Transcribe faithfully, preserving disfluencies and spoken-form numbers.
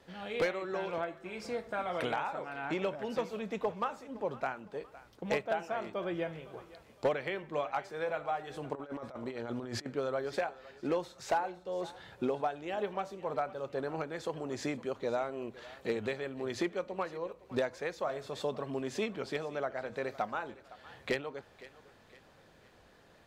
No, y pero lo, los Haití sí está la claro, y los puntos sí. turísticos más importantes como está el Salto ahí. de Yanigua. Por ejemplo, acceder al valle es un problema también, al municipio del Valle. O sea, los saltos, los balnearios más importantes los tenemos en esos municipios que dan eh, desde el municipio de Atomayor de acceso a esos otros municipios, y es donde la carretera está mal, que es lo que...